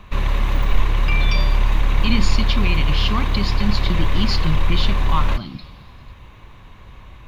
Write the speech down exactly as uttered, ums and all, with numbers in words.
It is situated a short distance to the east of Bishop Auckland.